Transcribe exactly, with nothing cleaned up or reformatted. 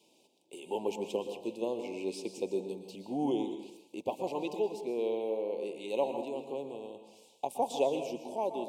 Et bon, moi je mets toujours un petit peu de vin, je, je sais que ça donne un petit goût, et, et parfois j'en mets trop, parce que, et, et alors on me dit hein, quand même, à force j'arrive, je crois, à doser.